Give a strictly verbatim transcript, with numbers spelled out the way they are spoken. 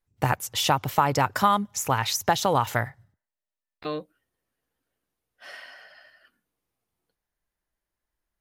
That's shopify.com slash special offer.